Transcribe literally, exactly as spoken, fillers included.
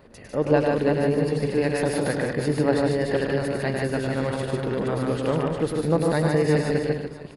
Od lat organizujemy coś takiego jak salsa taka, gdzie właśnie te tańce zawsze na moście kultury u nas goszczą. Po prostu noc tańca jest